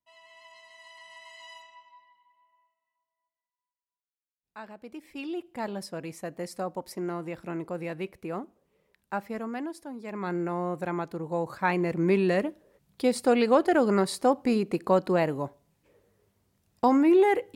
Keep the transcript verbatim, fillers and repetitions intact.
Αγαπητοί φίλοι, καλώς ορίσατε στο απόψινό διαχρονικό διαδίκτυο, αφιερωμένο στον Γερμανό δραματουργό Heiner Müller και στο λιγότερο γνωστό ποιητικό του έργο. Ο Müller